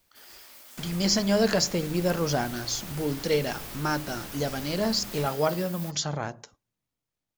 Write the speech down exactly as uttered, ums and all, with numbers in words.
Primer senyor de Castellví de Rosanes, Voltrera, Mata, Llavaneres i la Guàrdia de Montserrat.